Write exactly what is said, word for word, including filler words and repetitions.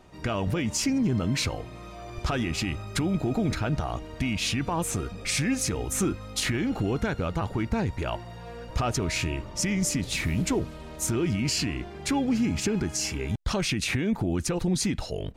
岗位青年能手。他也是中国共产党第十八次、十九次全国代表大会代表。他就是心系群众、择一事、忠一生的前。他是全国交通系统